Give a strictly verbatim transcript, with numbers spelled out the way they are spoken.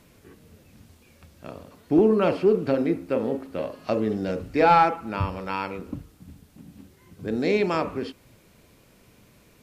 पूर्ण शुद्ध नित्य मुक्त अभिन्नत्यात् नाम नामी. The name of Krishna